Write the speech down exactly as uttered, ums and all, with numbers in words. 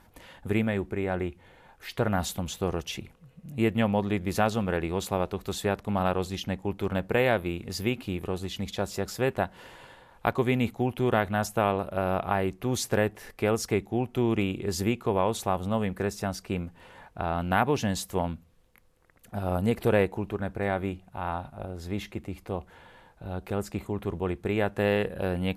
V Ríme ju prijali v štrnástom storočí. Je dňom modlitby za zomrelých. Oslava tohto sviatku mala rozličné kultúrne prejavy, zvyky v rozličných častiach sveta. Ako v iných kultúrach nastal aj tu stret keltskej kultúry, zvykov a oslav s novým kresťanským náboženstvom. Niektoré kultúrne prejavy a zvyšky týchto keltských kultúr boli prijaté,